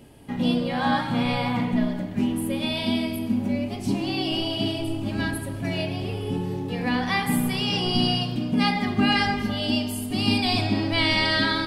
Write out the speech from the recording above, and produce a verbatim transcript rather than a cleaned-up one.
In your hand, though the breezes through the trees, you're most so pretty, you're all I see. Let the world keep spinning round.